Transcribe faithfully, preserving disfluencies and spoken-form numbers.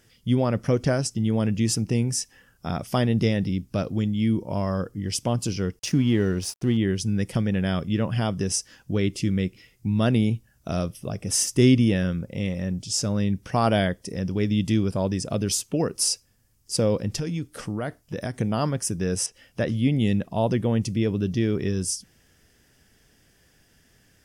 you want to protest and you want to do some things, uh, fine and dandy. But when you are, your sponsors are two years, three years, and they come in and out, you don't have this way to make money of like a stadium and selling product and the way that you do with all these other sports. So until you correct the economics of this, that union, all they're going to be able to do is